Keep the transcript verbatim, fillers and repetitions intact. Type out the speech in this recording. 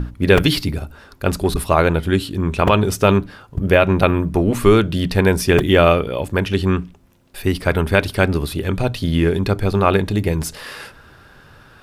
wieder wichtiger? Ganz große Frage natürlich in Klammern ist dann, werden dann Berufe, die tendenziell eher auf menschlichen Fähigkeiten und Fertigkeiten, sowas wie Empathie, interpersonale Intelligenz,